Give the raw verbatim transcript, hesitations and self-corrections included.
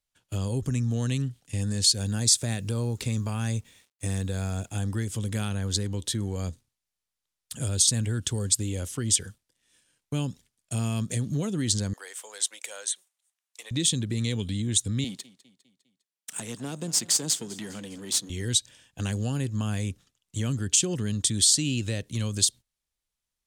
uh, opening morning, and this uh, nice fat doe came by, and uh, I'm grateful to God I was able to uh, uh, send her towards the uh, freezer. Well, um, and one of the reasons I'm grateful is because in addition to being able to use the meat, I had not been successful at deer hunting in recent years, and I wanted my younger children to see that, you know, this